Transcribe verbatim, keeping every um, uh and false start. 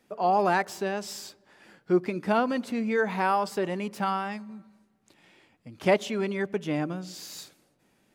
all access, who can come into your house at any time and catch you in your pajamas